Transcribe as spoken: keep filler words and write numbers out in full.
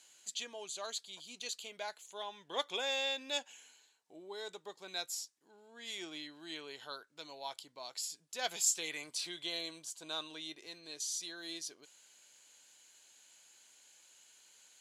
Jim Owczarski, he just came back from Brooklyn, where the Brooklyn Nets really, really hurt the Milwaukee Bucks. Devastating two games to none lead in this series. It was